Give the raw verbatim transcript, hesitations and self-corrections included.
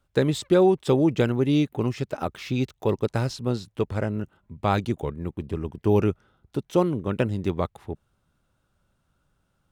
تٔمِس پیٛوٚو ژووُہ جنوری کنۄہ شیتھ تہٕ اکشیٖتھ کولکتہَس منٛز دپہرن باگہِ گۄڈٕنیُک دِلُک دورٕ تہٕ ژۄن گٲنٛٹن ہِنٛدِ وقفہٕ